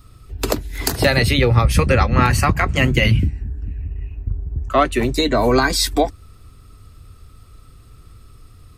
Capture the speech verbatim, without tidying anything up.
Xe này sử dụng hộp số tự động sáu cấp nha anh chị. Có chuyển chế độ lái Sport.